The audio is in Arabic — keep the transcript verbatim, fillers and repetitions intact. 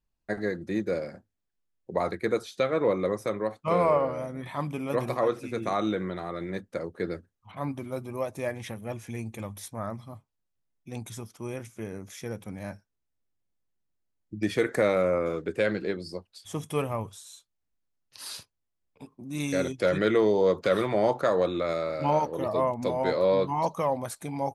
حاجة جديدة وبعد كده تشتغل، ولا مثلا رحت اه يعني الحمد لله رحت حاولت دلوقتي. تتعلم من على النت او كده؟ الحمد لله دلوقتي يعني شغال في لينك، لو تسمع عنها. لينك سوفت وير في في شيراتون يعني. دي شركة بتعمل ايه بالظبط؟ سوفت وير هاوس دي. يعني بتعملوا بتعملوا مواقع ولا مواقع، ولا اه تط- مواقع تطبيقات؟ مواقع وماسكين موقع